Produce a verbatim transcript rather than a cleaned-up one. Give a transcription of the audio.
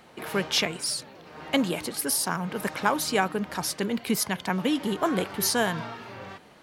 for a chase. And yet it's the sound of the Klaus Jagen custom in Küsnacht am Rigi on Lake Lucerne.